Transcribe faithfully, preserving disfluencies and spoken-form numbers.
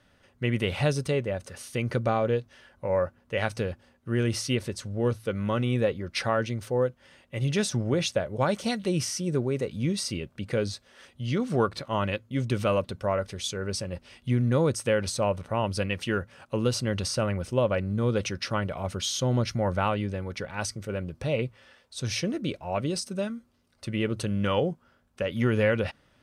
Maybe they hesitate, they have to think about it, or they have to really see if it's worth the money that you're charging for it. And you just wish that. Why can't they see the way that you see it? Because you've worked on it, you've developed a product or service, and you know it's there to solve the problems. And if you're a listener to Selling with Love, I know that you're trying to offer so much more value than what you're asking for them to pay. So shouldn't it be obvious to them to be able to know that you're there to